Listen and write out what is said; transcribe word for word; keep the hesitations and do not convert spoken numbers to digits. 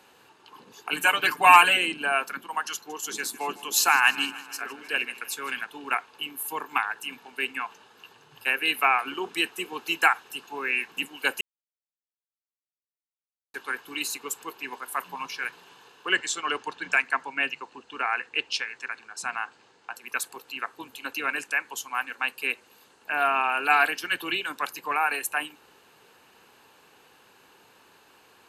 all'interno del quale il trentuno maggio scorso si è svolto Sani, Salute, Alimentazione, Natura, Informati, un convegno che aveva l'obiettivo didattico e divulgativo del settore turistico-sportivo per far conoscere quelle che sono le opportunità in campo medico, culturale, eccetera, di una sana attività sportiva continuativa nel tempo. Sono anni ormai che uh, la Regione Torino in particolare sta in